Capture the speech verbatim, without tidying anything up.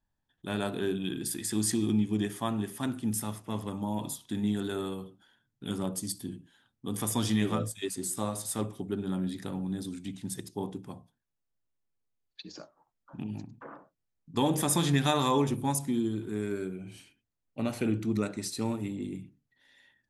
Là, là, euh, c'est c'est aussi au niveau des fans, les fans qui ne savent pas vraiment soutenir leurs leurs artistes. Donc, de façon C'est générale, vrai. c'est c'est ça, c'est ça le problème de la musique camerounaise aujourd'hui qui ne s'exporte pas. C'est ça. Mhm. Donc, de façon générale, Raoul, je pense que euh, on a fait le tour de la question et